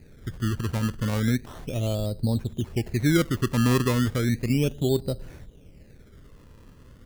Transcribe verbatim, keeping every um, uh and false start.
Das haben wir genau nicht. Äh, die Mannschaft ist fokussiert, es wird am Morgen ungefähr informiert worden.